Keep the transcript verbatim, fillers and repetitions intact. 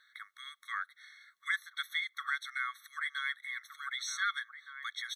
Ballpark. With the defeat, the Reds are now forty-nine and forty-seven, but just